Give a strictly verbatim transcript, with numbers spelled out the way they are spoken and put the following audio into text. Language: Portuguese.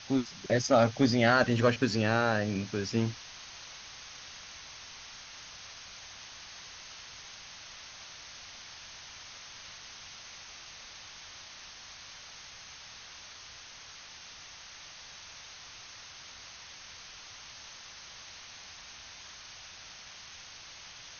é, sei lá, cozinhar, tem gente que gosta de cozinhar e coisa assim.